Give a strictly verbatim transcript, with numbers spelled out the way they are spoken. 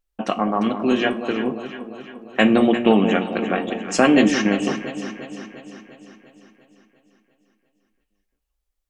hayatı anlamlı kılacaktır bu. Hem de mutlu olacaktır bence. Sen ne düşünüyorsun?